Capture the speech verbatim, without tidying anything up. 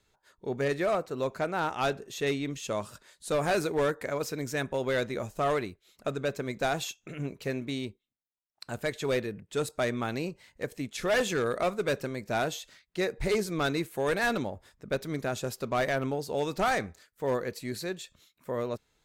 Ubehediot lo kana ad sheyimshach. So how does it work? What's an example where the authority of the Beit HaMikdash can be effectuated just by money? If the treasurer of the Beit HaMikdash get, pays money for an animal. The Beit HaMikdash has to buy animals all the time for its usage, for